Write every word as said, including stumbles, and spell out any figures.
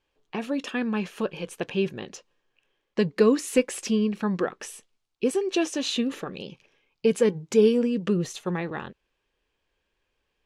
every time my foot hits the pavement. The Ghost sixteen from Brooks isn't just a shoe for me. It's a daily boost for my run.